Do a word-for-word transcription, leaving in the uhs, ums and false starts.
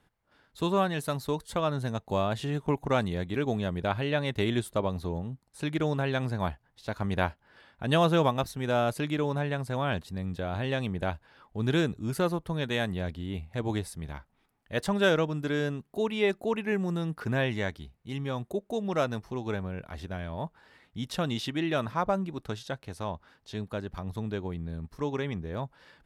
소소한 일상 속 스쳐가는 생각과 시시콜콜한 이야기를 공유합니다. 한량의 데일리 수다 방송 슬기로운 한량생활 시작합니다. 안녕하세요. 반갑습니다. 슬기로운 한량생활 진행자 한량입니다. 오늘은 의사소통에 대한 이야기 해보겠습니다. 애청자 여러분들은 꼬리에 꼬리를 무는 그날 이야기, 일명 꼬꼬무라는 프로그램을 아시나요? 이천이십일 년 하반기부터 시작해서 지금까지 방송되고 있는 프로그램인데요.